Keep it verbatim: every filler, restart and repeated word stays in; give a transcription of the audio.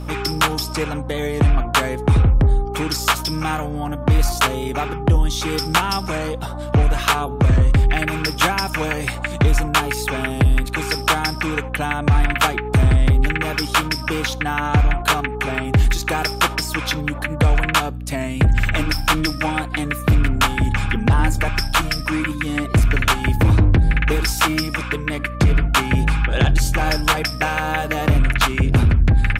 Making moves till I'm buried in my grave. To the system, I don't wanna be a slave. I've been doing shit my way, uh, or the highway. And in the driveway is a nice range. Cause I grind through the climb, I invite pain. You'll never hear me, bitch, nah, I don't complain. Just gotta flip the switch and you can go and obtain anything you want, anything you need. Your mind's got the key ingredient, it's belief. uh, They deceive with the negativity, but I just slide right by that energy. uh,